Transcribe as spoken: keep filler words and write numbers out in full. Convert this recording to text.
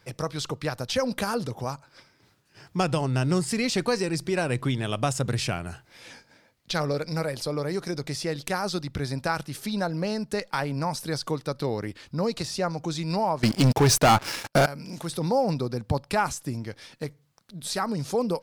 è proprio scoppiata. C'è un caldo qua. Madonna, non si riesce quasi a respirare qui nella bassa bresciana. Ciao Norelso, allora io credo che sia il caso di presentarti finalmente ai nostri ascoltatori. Noi che siamo così nuovi in, questa, uh, in questo mondo del podcasting e siamo in fondo